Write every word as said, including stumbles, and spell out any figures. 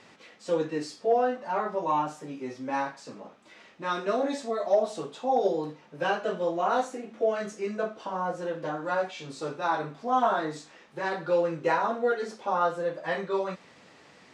So at this point, our velocity is maximum. Now notice we're also told that the velocity points in the positive direction. So that implies that going downward is positive and going